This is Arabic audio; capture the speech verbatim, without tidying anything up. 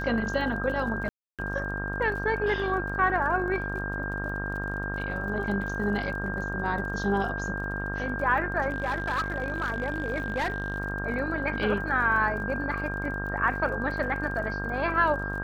كان نفسنا ناكلها وما كان كان شكلك مسخرة قوي. والله كان نفسنا انا اكل بس ما عرفتش انا ابسط. انت عارفه انت عارفه احلى يوم عجبني ايه بجد؟ اليوم اللي احنا إيه؟ رحنا جبنا حته، عارفه القماشه اللي احنا فرشناها